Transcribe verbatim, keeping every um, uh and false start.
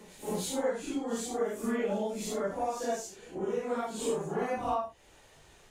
from square two or square three, a multi-square process, where they don't have to sort of ramp up